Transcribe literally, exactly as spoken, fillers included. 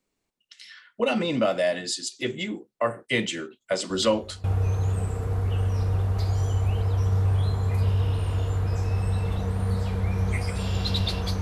What I mean by that is, is if you are injured as a result